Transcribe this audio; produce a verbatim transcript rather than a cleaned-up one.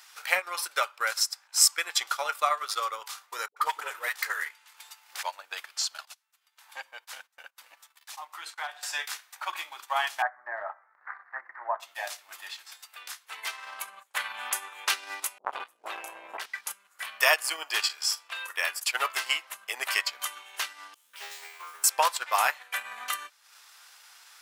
pan-roasted duck breast, spinach and cauliflower risotto with a coconut red curry. If only they could smell it. I'm Chris Krajicek, cooking with Brian McNamara. Thank you for watching Dad's Doing Dishes. Dad's Doing Dishes, where dads turn up the heat in the kitchen. Sponsored by